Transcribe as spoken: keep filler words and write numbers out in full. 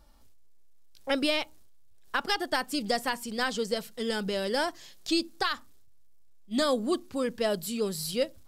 Eh bien, après tentative d'assassinat Joseph Lambert là, qui t'a nan route pour le perdu aux yeux,